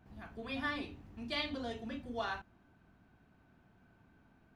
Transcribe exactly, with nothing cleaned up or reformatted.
กูไม่ให้มึงแจ้งไปเลยกูไม่กลัว